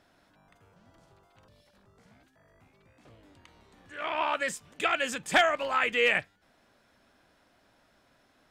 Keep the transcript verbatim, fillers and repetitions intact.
Oh, this gun is a terrible idea!